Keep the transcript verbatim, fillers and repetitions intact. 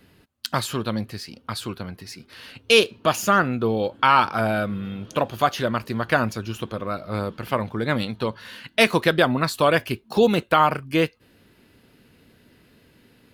Assolutamente sì, assolutamente sì. E passando a um, Troppo facile amarti in vacanza, giusto per, uh, per fare un collegamento, ecco che abbiamo una storia che come target